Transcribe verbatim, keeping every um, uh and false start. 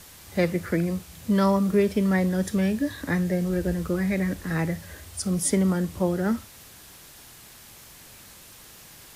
heavy cream. Now I'm grating my nutmeg, and then we're going to go ahead and add some cinnamon powder.